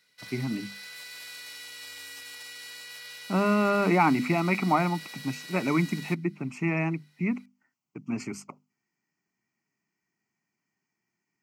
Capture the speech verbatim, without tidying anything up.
فهمني. آآ يعني في أماكن معيّنة ممكن تتمشّي لأ، لو أنتِ بتحبّي التمشية يعني كتير، اتمشي بس.